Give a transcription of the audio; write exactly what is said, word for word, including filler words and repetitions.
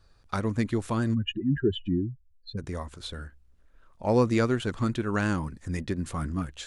"I don't think you'll find much to interest you," said the officer. All of the others have hunted around, and they didn't find much,